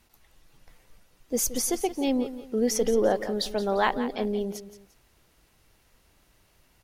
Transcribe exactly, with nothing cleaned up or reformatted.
The specific name "lucidula" comes from the Latin and means